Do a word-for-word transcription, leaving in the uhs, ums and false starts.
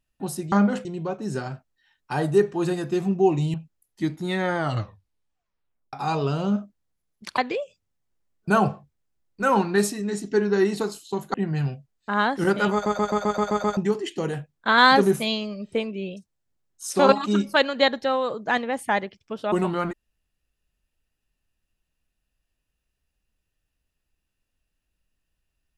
consegui meus me batizar. Aí depois ainda teve um bolinho que eu tinha a lã. Cadê? Não, não, nesse, nesse período aí só, só ficava mesmo. Ah, Eu já sim. tava de outra história. Ah, Também f- sim, entendi. Foi, Só foi que foi no dia do teu aniversário que tu postou a foi no foto. meu aniversário.